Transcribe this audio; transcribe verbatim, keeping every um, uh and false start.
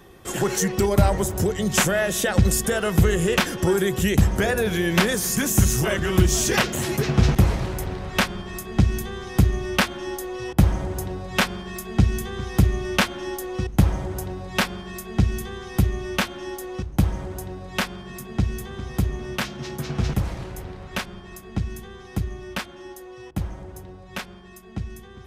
What you thought I was putting trash out instead of a hit? But it get better than this. This is regular shit.